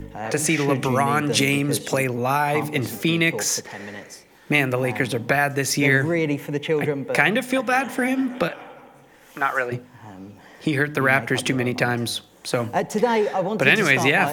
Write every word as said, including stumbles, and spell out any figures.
to see LeBron James play live in Phoenix. Man, the Lakers are bad this year. Really for the children, I kind of feel bad for him, but not really. He hurt the Raptors too many times. So, uh, today I wanted but anyways, to yeah,